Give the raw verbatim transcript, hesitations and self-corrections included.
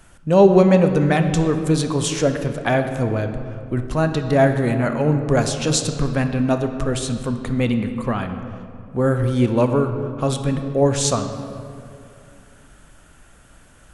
No woman of the mental or physical strength of Agatha Webb would plant a dagger in her own breast just to prevent another person from committing a crime, were he lover, husband, or son.